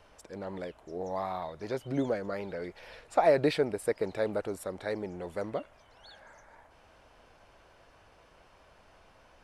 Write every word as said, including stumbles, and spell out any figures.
And I'm like, wow, they just blew my mind away. So I auditioned the second time. That was sometime in November.